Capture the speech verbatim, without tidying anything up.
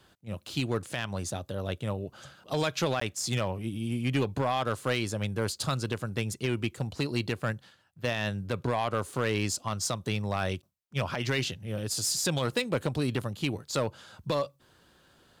you know, keyword families out there, like, you know, electrolytes, you know, you, you do a broader phrase. I mean, there's tons of different things. It would be completely different than the broader phrase on something like, you know, hydration. You know, it's a similar thing, but completely different keyword. So, but